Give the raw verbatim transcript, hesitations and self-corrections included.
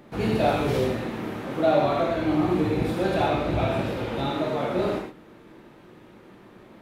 ఇది చాలా ఇప్పుడు ఆ వాటర్ మనం బిల్డింగ్స్లో చాలా మంది కాల్చేస్తారు. దాంతోపాటు